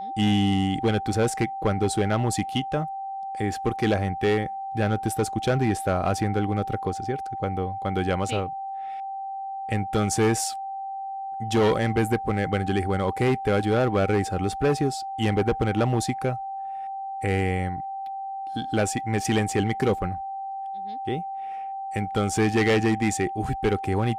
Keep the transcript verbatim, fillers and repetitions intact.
Y bueno, tú sabes que cuando suena musiquita es porque la gente ya no te está escuchando y está haciendo alguna otra cosa, ¿cierto? Cuando, cuando llamas sí. a... Entonces, yo en vez de poner... Bueno, yo le dije, bueno, ok, te voy a ayudar, voy a revisar los precios. Y en vez de poner la música, eh, la, me silencié el micrófono. Uh-huh. ¿Okay? Entonces llega ella y dice, uy, pero qué bonita